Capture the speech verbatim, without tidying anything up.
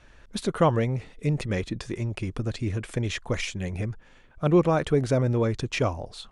Mister Cromering intimated to the innkeeper that he had finished questioning him, and would like to examine the waiter Charles.